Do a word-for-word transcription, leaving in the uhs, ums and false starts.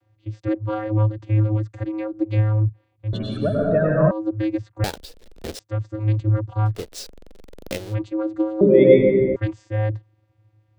She stood by while the tailor was cutting out the gown, and she swept down all the biggest scraps and stuffed them into her pockets. And when she was going away, the prince said,